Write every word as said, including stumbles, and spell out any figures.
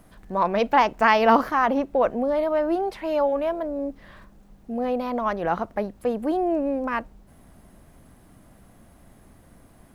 หมอไม่แปลกใจแล้วค่ะที่ปวดเมื่อยทำไมวิ่งเทรลเนี่ยมันเมื่อยแน่นอนอยู่แล้วค่ะไปไปวิ่งมา